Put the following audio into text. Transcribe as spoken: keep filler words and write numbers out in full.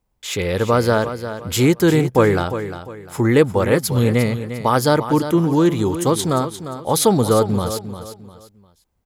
Share बाजार जे तरेन पडला, फुडले बरेच म्हयने बाजार परतून वयर येवचोच ना असो म्हजो अदमास.